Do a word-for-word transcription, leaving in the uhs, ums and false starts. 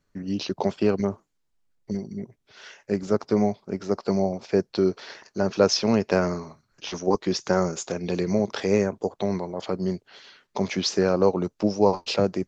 Oui, je confirme. Mm, mm. Exactement, exactement. En fait, euh, l'inflation est un, je vois que c'est un, c'est un élément très important dans la famine. Comme tu sais, alors le pouvoir d'achat des